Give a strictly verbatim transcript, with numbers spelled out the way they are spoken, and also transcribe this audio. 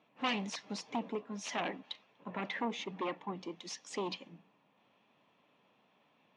Heinz was deeply concerned about who should be appointed to succeed him.